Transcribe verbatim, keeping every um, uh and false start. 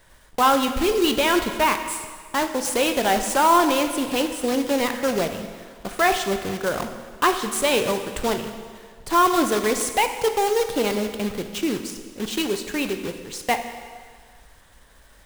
While you pin me down to facts, I will say that I saw Nancy Hanks Lincoln at her wedding, a fresh-looking girl, I should say over twenty. Tom was a respectable mechanic and could choose, and she was treated with respect.